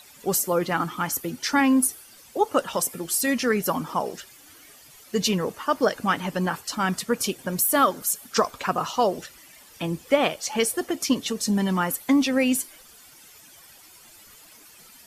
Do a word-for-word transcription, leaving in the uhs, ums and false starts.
or slow down high-speed trains, or put hospital surgeries on hold. The general public might have enough time to protect themselves, drop, cover, hold, and that has the potential to minimise injuries